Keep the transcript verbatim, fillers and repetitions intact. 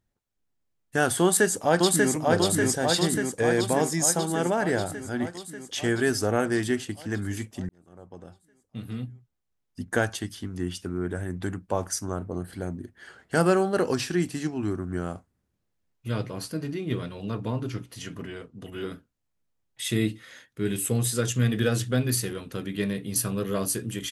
Ya son ses Son ses açmıyorum da ben. açmıyorum. Son ses Mesela şey e, bazı insanlar var ya hani çevreye zarar verecek şekilde müzik dinliyor arabada. Hı hı. Dikkat çekeyim diye işte böyle hani dönüp baksınlar bana falan diye. Ya ben onları aşırı itici buluyorum ya. Ya aslında dediğin gibi hani onlar bana da çok itici buluyor. buluyor. Şey böyle son ses açmayı hani birazcık ben de seviyorum tabii gene insanları rahatsız etmeyecek